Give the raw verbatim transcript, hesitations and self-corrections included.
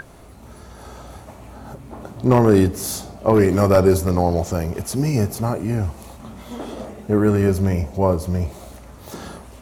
Normally it's, oh wait, no, that is the normal thing. It's me, it's not you. It really is me, was me.